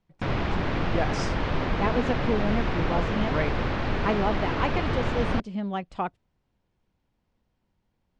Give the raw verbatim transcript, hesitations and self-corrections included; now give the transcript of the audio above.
Yes. That was a cool interview, wasn't it? Great. I love that. I could have just listened to him like talk